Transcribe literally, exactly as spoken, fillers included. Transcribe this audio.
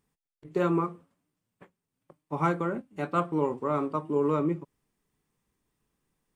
লিফ্টে আমাক সহায় কৰে এটা ফ্ল'ৰৰ পৰা আনটা ফ্ল'ৰলৈ আমি